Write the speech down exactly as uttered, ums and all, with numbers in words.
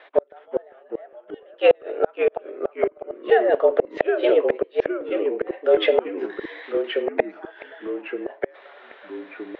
vou dar uma olhada, né? Porque, porque, porque já eu comprei certinho, certinho, do último, do último, do último, do último.